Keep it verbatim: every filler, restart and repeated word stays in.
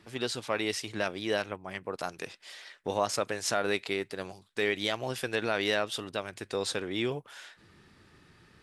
filosofar y decís la vida es lo más importante. Vos vas a pensar de que tenemos, deberíamos defender la vida de absolutamente todo ser vivo